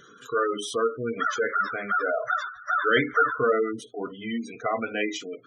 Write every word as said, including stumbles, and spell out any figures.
crows circling and checking things out. Great for crows or to use in combination with